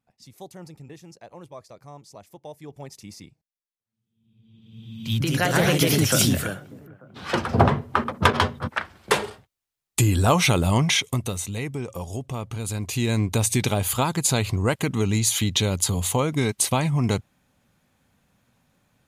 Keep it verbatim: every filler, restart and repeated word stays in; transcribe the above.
See full terms and conditions at ownersbox.com slash football fuel points T C. Die Dreierkette. Die Lauscher Lounge und das Label Europa präsentieren das die drei Fragezeichen Record Release Feature zur Folge zweihundert.